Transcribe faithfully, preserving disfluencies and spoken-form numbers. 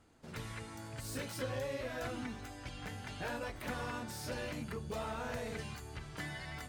six a.m. and I can't say goodbye.